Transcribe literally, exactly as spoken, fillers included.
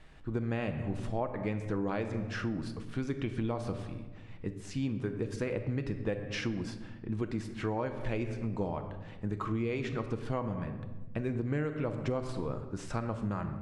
To the men who fought against the rising truths of physical philosophy, it seemed that if they admitted that truth, it would destroy faith in God, in the creation of the firmament, and in the miracle of Joshua, the son of Nun.